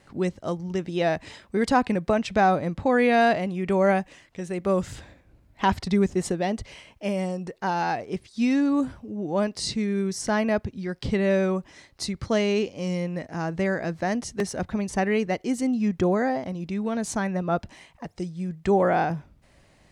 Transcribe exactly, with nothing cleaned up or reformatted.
with Olivia. We were talking a bunch about Emporia and Eudora because they both have to do with this event. And uh, if you want to sign up your kiddo to play in uh, their event this upcoming Saturday, that is in Eudora, and you do want to sign them up at the Eudora